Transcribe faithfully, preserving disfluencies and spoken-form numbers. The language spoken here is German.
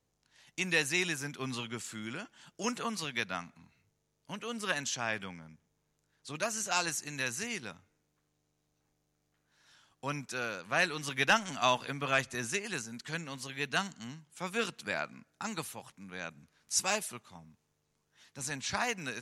In der Seele sind unsere Gefühle und unsere Gedanken und unsere Entscheidungen. So, das ist alles in der Seele. Und äh, weil unsere Gedanken auch im Bereich der Seele sind, können unsere Gedanken verwirrt werden, angefochten werden, Zweifel kommen. Das Entscheidende